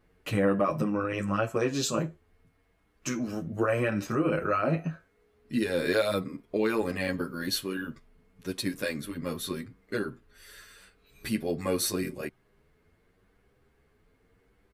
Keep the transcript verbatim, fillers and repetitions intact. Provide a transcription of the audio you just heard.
care about the marine life. They just like do, ran through it, right? Yeah, yeah. Um, oil and ambergris were the two things we mostly, or people mostly like